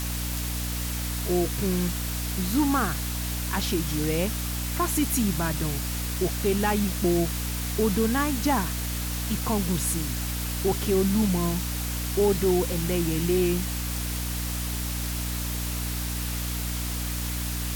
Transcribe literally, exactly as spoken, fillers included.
Òkun, Zuma, Àṣejìrẹ́, Fásitì Ìbàdàn, Òkè-Láyípo, Odò Niger, Ìkọgùsì, Òkè Olúmọ, Odò Ẹlẹ́yẹlé.